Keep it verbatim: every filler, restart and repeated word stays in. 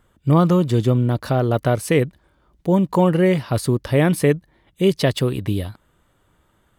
ᱱᱚᱣᱟ ᱫᱚ ᱡᱚᱡᱚᱢ ᱱᱟᱠᱷᱟ ᱞᱟᱛᱟᱨ ᱥᱮᱫ ᱯᱳᱱ ᱠᱚᱬᱨᱮ ᱦᱟᱹᱥᱩ ᱛᱷᱟᱹᱭᱟᱱ ᱥᱮᱫ ᱮ ᱪᱟᱪᱳ ᱤᱫᱤᱭᱟ ᱾